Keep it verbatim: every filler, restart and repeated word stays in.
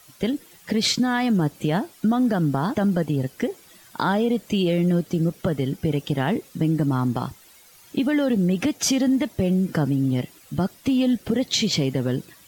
கிருஷ்ணாய மத்யா மங்கம்பா தம்பதியருக்கு ஆயிரத்தி எழுநூற்றி முப்பதில் பிறக்கிறாள் வெங்கமாம்பா. இவள் ஒரு மிகச்சிறந்த பெண் கவிஞர், பக்தியில் புரட்சி செய்தவள்,